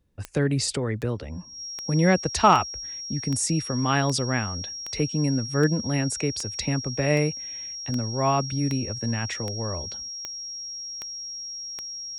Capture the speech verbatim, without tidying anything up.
a thirty-story building. When you're at the top, you can see for miles around, taking in the verdant landscapes of Tampa Bay and the raw beauty of the natural world.